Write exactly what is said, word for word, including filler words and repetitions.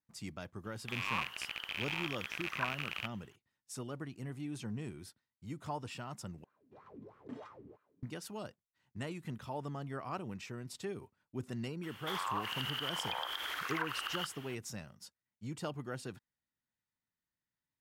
To you by Progressive Insurance. Whether you love true crime or comedy, celebrity interviews or news, you call the shots on. And guess what? Now you can call them on your auto insurance too with the Name Your Price tool from Progressive. It works just the way it sounds. You tell Progressive